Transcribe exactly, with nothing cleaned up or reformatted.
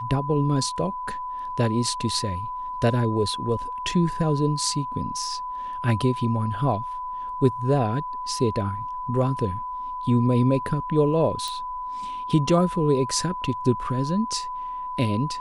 double my stock, that is to say, that I was worth two thousand sequins. I gave him one half. With that, said I, brother, you may make up your loss. He joyfully accepted the present, and,